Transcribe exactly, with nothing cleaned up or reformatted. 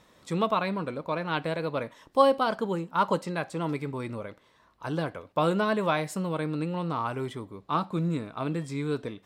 ചുമ്മാ പറയുമ്പോണ്ടല്ലോ കുറേ നാട്ടുകാരൊക്കെ പറയും പോയപ്പോൾ ആർക്ക് പോയി, ആ കൊച്ചിൻ്റെ അച്ഛനും അമ്മയ്ക്കും പോയി എന്ന് പറയും. അല്ല കേട്ടോ, പതിനാല് വയസ്സെന്ന് പറയുമ്പോൾ നിങ്ങളൊന്ന് ആലോചിച്ച് നോക്കൂ. ആ കുഞ്ഞ് അവൻ്റെ ജീവിതത്തിൽ